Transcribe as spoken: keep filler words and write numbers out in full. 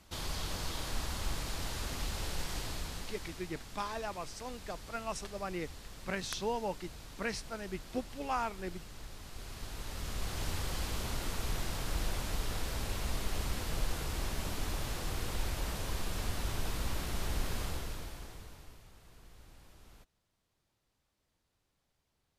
Keď tu ide páľava slnka, prenasledovanie pre slovo, keď prestane byť populárne, byť